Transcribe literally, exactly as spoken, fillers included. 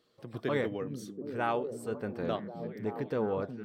Okay. Vreau să te întreb, da. De câte ori